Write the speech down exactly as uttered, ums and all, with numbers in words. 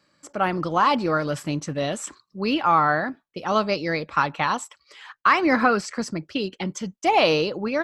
but I'm glad you are listening to this. We are the Elevate Your Eight podcast. I'm your host, Chris McPeak, and today we are